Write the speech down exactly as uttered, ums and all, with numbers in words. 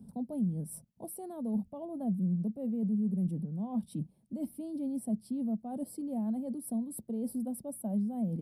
companhias. O senador Paulo Davim, do P V do Rio Grande do Norte, defende a iniciativa para auxiliar na redução dos preços das passagens aéreas.